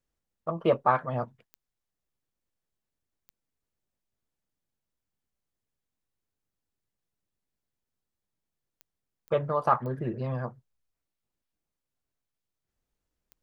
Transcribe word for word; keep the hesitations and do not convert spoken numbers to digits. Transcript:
ต้องเสียบปลั๊กไหมครับเป็นโทรศัพท์มือถือใช่ไหมครับ